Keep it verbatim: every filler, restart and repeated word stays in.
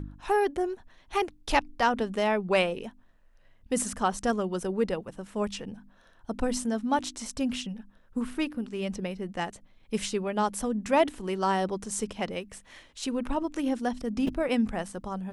heard them, and kept out of their way. Missus Costello was a widow with a fortune, a person of much distinction, who frequently intimated that, if she were not so dreadfully liable to sick headaches, she would probably have left a deeper impress upon her